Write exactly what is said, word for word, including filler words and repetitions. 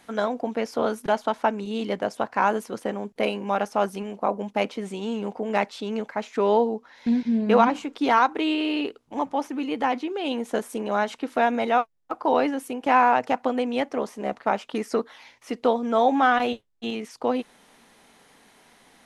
ou não com pessoas da sua família, da sua casa, se você não tem, mora sozinho com algum petzinho, com um gatinho, cachorro. Eu Uhum. acho que abre uma possibilidade imensa, assim. Eu acho que foi a melhor coisa, assim, que a, que a pandemia trouxe, né? Porque eu acho que isso se tornou mais corriqueiro